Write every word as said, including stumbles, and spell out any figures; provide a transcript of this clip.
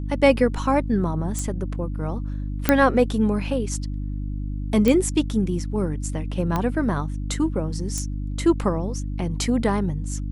"I beg your pardon, Mamma," said the poor girl, "for not making more haste." And in speaking these words there came out of her mouth two roses, two pearls, and two diamonds.